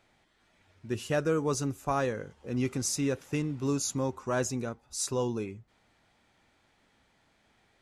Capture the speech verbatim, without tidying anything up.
The header was on fire, and you can see a thin blue smoke rising up slowly.